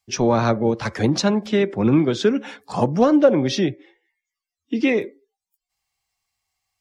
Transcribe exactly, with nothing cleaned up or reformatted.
좋아하고 다 괜찮게 보는 것을 거부한다는 것이 이게